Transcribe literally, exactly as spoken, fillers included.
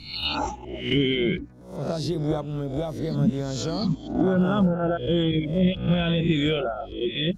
J'ai vraiment dérangeant. Oui, non, mais à l'intérieur là, ok?